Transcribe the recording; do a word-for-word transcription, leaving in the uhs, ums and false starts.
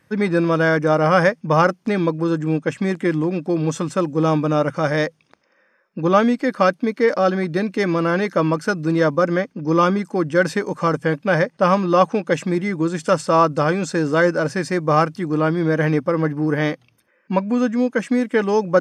عالمی دن منایا جا رہا ہے۔ بھارت نے مقبوضہ جموں کشمیر کے لوگوں کو مسلسل غلام بنا رکھا ہے۔ غلامی کے خاتمے کے عالمی دن کے منانے کا مقصد دنیا بھر میں غلامی کو جڑ سے اکھاڑ پھینکنا ہے، تاہم لاکھوں کشمیری گزشتہ سات دہائیوں سے زائد عرصے سے بھارتی غلامی میں رہنے پر مجبور ہیں۔ مقبوضہ جموں کشمیر کے لوگ